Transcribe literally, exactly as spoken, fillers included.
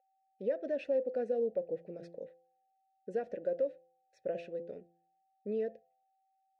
Я подошла и показала упаковку носков. «Завтрак готов?» – спрашивает он. «Нет».